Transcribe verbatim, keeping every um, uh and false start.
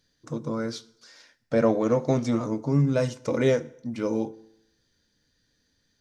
todo eso. Pero bueno, continuando con la historia, yo